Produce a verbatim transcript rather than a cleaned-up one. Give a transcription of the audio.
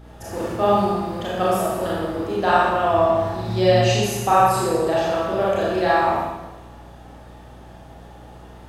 Scurbăm, încercăm să punem în cutii, dar e și spațiu de așa natură, clădirea